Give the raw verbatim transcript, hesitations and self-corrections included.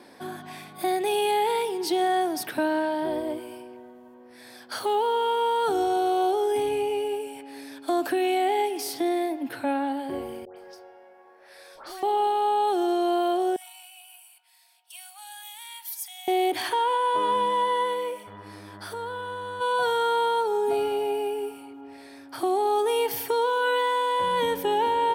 And the angels cry, holy, all creation cries, holy, you are lifted high, holy, holy forever.